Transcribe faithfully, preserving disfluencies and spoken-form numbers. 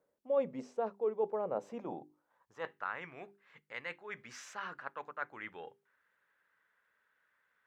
মই বিশ্বাস কৰিব পৰা নাছিলোঁ যে তাই মোক এনেকৈ বিশ্বাসঘাতকতা কৰিব।